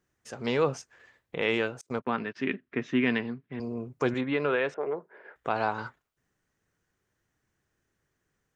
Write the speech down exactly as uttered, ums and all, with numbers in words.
mis amigos, ellos me puedan decir que siguen en en, pues, viviendo de eso, ¿no? Para